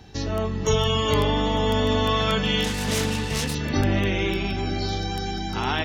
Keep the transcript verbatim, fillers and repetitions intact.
Of the Lord is in his place. I